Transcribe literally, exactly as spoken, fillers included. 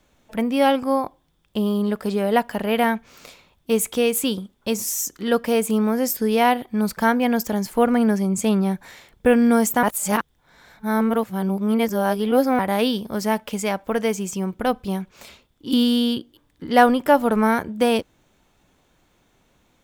He aprendido algo en lo que llevo de la carrera, es que sí, es lo que decidimos estudiar, nos cambia, nos transforma y nos enseña, pero no está ahí, o sea, que sea por decisión propia. Y la única forma de